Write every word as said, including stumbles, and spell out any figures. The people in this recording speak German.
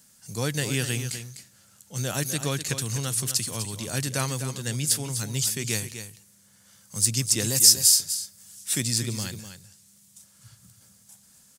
ein goldener Ehering und eine alte Goldkette und hundertfünfzig Euro. Die alte Dame wohnt in der Mietswohnung, hat nicht viel Geld. Und sie gibt ihr Letztes für diese Gemeinde.